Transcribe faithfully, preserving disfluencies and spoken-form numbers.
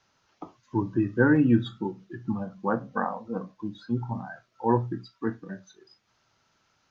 It would be very useful if my web browser could synchronize all of its preferences.